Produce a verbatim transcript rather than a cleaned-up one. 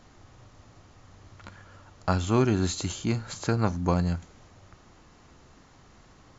а зори за стихи сцена в бане